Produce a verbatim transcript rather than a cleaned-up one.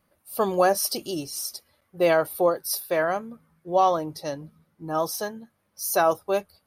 From west to east they are Forts Ferrum, Wallington, Nelson, Southwick,